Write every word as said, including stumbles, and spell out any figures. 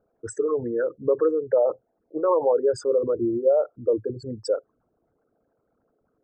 d'Astronomia va presentar una memòria sobre el meridià del temps mitjà.